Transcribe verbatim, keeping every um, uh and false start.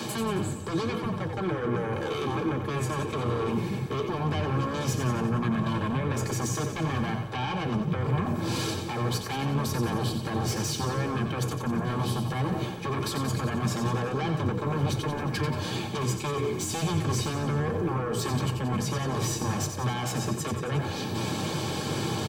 Sí, pues yo creo que un poco lo, lo, lo que es eh, un darwinismo de alguna manera, ¿no? Las que se sepan adaptar al entorno, a los cambios, a la digitalización, a toda esta comunidad digital, yo creo que son las que van a salir adelante. Lo que hemos visto mucho es que siguen creciendo los centros comerciales, las plazas, etcétera.